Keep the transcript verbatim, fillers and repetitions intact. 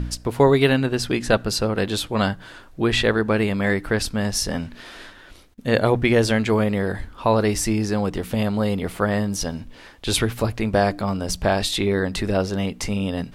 Before we get into this week's episode, I just want to wish everybody a Merry Christmas, and I hope you guys are enjoying your holiday season with your family and your friends, and just reflecting back on this past year in two thousand eighteen, and